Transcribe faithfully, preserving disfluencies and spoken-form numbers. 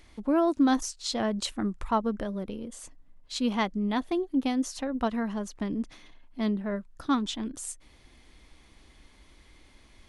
The world must judge from probabilities. She had nothing against her but her husband and her conscience.